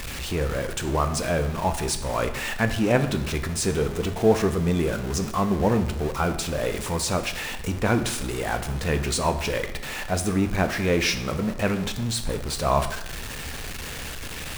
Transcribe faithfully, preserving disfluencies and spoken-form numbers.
hero to one's own office boy, and he evidently considered that a quarter of a million was an unwarrantable outlay for such a doubtfully advantageous object as the repatriation of an errant newspaper staff.